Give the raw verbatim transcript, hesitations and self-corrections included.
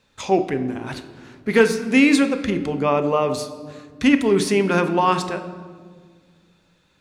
hope in that, because these are the people God loves, people who seem to have lost